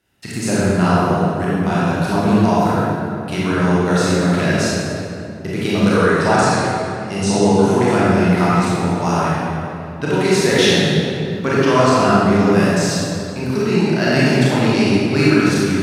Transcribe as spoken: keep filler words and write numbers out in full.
sixty-seven novel written by the Colombian author Gabriel Garcia Marquez. It became a literary classic and sold over forty-five million copies worldwide. The book is fiction, but it draws on real events, including a nineteen twenty-eight labor dispute